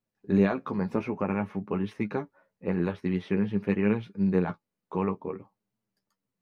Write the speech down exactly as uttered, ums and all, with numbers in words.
Leal comenzó su carrera futbolística en las divisiones inferiores de la Colo-Colo.